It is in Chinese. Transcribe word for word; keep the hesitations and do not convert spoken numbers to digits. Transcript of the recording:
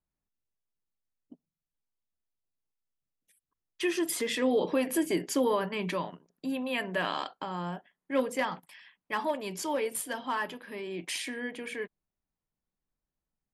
就是其实我会自己做那种意面的呃肉酱，然后你做一次的话就可以吃，就是